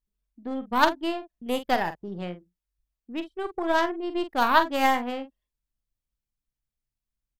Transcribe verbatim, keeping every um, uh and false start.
दुर्भाग्य लेकर आती है। विष्णु पुराण में भी कहा गया है